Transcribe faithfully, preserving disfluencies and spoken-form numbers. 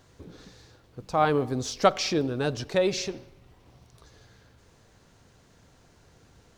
a time of instruction and education.